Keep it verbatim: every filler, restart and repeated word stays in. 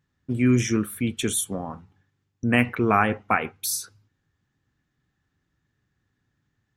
Unusual feature swan, neck-lie pipes.